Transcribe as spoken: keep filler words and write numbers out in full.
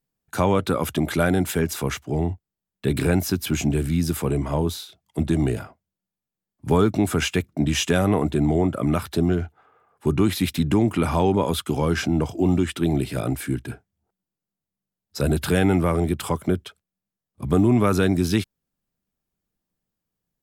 kauerte auf dem kleinen Felsvorsprung, der Grenze zwischen der Wiese vor dem Haus und dem Meer. Wolken versteckten die Sterne und den Mond am Nachthimmel, wodurch sich die dunkle Haube aus Geräuschen noch undurchdringlicher anfühlte. Seine Tränen waren getrocknet, aber nun war sein Gesicht